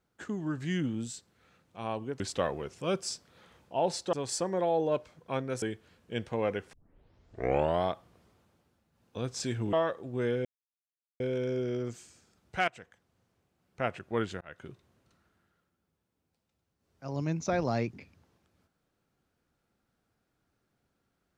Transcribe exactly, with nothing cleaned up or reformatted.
Coup reviews uh, we have to start with. Let's all start. So sum it all up unnecessarily in poetic. Let's see who we start with. With Patrick. Patrick, what is your haiku? Elements I like.